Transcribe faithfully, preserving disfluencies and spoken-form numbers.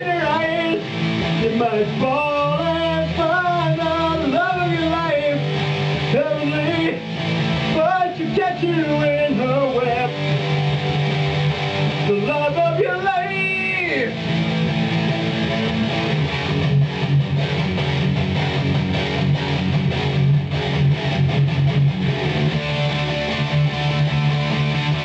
You might fall and find the love of your life suddenly, but you catch you in her web. The love of your life.